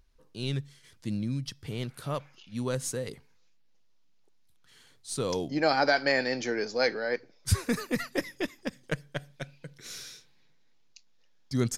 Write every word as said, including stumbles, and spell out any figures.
in the New Japan Cup U S A. So you know how that man injured his leg, right? Do you want to